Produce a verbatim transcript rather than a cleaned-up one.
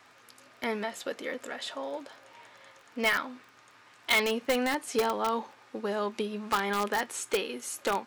and mess with your threshold. Now, anything that's yellow will be vinyl that stays. Don't